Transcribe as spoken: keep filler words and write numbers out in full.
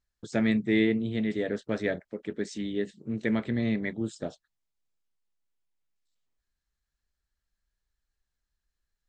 justamente en ingeniería aeroespacial, porque pues sí es un tema que me, me gusta.